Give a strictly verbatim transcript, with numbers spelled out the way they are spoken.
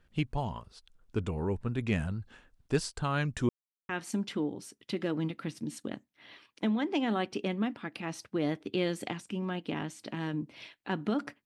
He paused. The door opened again, this time to have some tools to go into Christmas with. And one thing I like to end my podcast with is asking my guest um, a book